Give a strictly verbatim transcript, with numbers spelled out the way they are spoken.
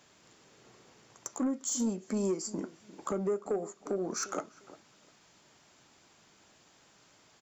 включи песню кобяков пушка